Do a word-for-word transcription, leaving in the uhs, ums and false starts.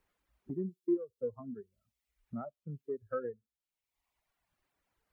He didn't feel so hungry, though, not since he had heard